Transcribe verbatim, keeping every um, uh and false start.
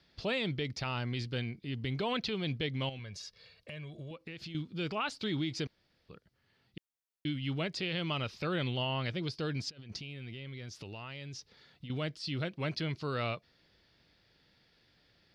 playing big time. He's been you've been going to him in big moments. And if you the last three weeks, you you went to him on a third and long. I think it was third and seventeen in the game against the Lions. You went you went to him for a